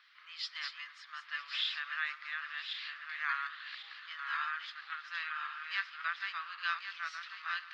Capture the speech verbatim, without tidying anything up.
Niż, nie, więc Mateusz Szemrajger gra głównie na różnego rodzaju jak i bardzo łyga instrument.